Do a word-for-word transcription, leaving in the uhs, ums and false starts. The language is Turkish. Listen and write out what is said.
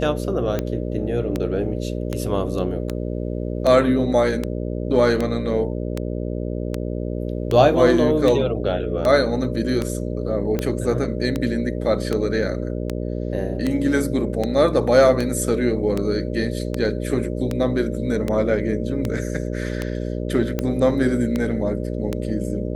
yapsana, belki dinliyorumdur. Benim hiç isim hafızam yok. Are you mine? Do I wanna know? Do I wanna know biliyorum galiba. Aynen, onu biliyorsundur abi. O çok zaten en bilindik parçaları yani. Evet. İngiliz grup. Onlar da bayağı beni sarıyor bu arada. Genç, yani çocukluğumdan beri dinlerim. Hala gencim de. Çocukluğumdan beri dinlerim Arctic Monkeys'i.